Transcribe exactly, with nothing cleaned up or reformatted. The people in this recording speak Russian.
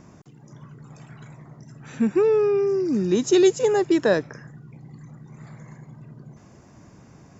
Лети, лети, напиток!